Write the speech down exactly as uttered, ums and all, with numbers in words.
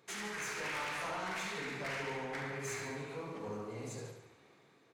Si chiama Falanci, dedicato a un bellissimo amico bolognese